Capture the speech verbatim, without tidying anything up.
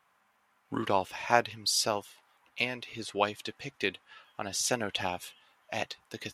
Rudolph had himself and his wife depicted on a cenotaph at the cathedral.